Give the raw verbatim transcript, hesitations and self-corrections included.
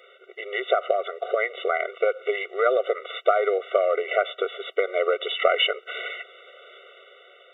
in New South Wales and Queensland that the relevant state authority has to suspend their registration.